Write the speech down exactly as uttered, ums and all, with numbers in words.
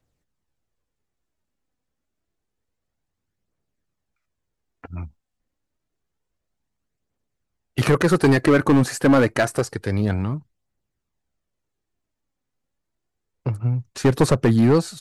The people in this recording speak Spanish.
Y creo que eso tenía que ver con un sistema de castas que tenían, ¿no? Ujú. Ciertos apellidos